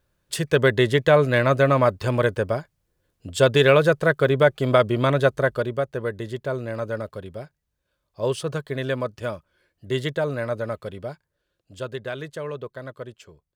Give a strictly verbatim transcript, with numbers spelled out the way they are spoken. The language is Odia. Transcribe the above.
ଛି ତେବେ ଡିଜିଟାଲ୍ ନେଣଦେଣ ମାଧ୍ୟମରେ ଦେବା, ଯଦି ରେଳଯାତ୍ରା କରିବା କିମ୍ବା ବିମାନ ଯାତ୍ରା କରିବା ତେବେ ଡିଜିଟାଲ୍ ନେଣଦେଣ କରିବା, ଔଷଧ କିଣିଲେ ମଧ୍ୟ ଡିଜିଟାଲ୍ ନେଣଦେଣ କରିବା, ଯଦି ଡାଲି ଚାଉଳ ଦୋକାନ କରିଛୁ